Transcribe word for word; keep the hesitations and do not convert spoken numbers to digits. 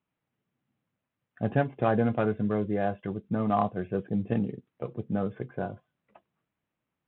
Attempts to identify this Ambrosiaster with known authors has continued, but with no success.